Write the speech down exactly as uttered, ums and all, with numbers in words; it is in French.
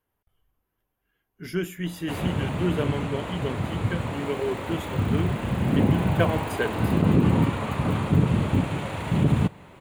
Je suis saisi de deux amendements identiques, numéros deux cent deux et mille quarante-sept.